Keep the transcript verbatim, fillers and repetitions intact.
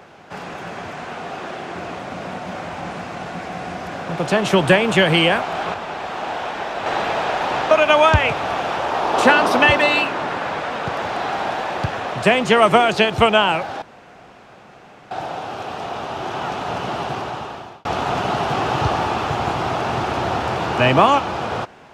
Potential danger here. Put it away. Chance maybe. Danger averted for now. Neymar.